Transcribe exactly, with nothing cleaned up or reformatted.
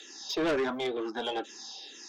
Ciudad de amigos de la